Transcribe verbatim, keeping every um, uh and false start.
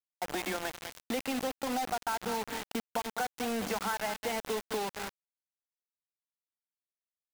Video में। लेकिन दोस्तों मैं बता दूं कि पंकज सिंह जहां रहते हैं दोस्तों